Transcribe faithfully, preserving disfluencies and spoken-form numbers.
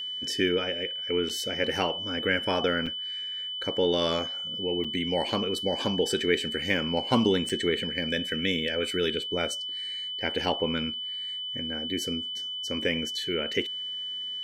To I, I was I had to help my grandfather in a couple uh what would be more hum it was more humble situation for him, more humbling situation for him than for me. I was really just blessed to have to help him and and uh, do some some things to uh, take